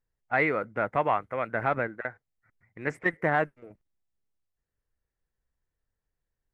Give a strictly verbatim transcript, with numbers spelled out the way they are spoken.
ايوه ده طبعا طبعا ده هبل ده. الناس تتهاجمه.